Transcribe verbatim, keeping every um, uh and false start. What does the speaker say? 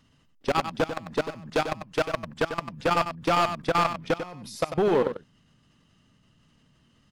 Job, job, job, job, job, job, job, job, job, job, sabur.